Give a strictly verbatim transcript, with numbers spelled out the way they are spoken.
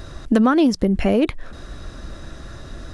The money has been paid.